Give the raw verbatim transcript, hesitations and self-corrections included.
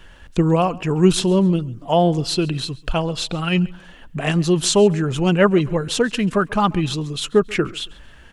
Throughout Jerusalem and all the cities of Palestine, bands of soldiers went everywhere searching for copies of the Scriptures.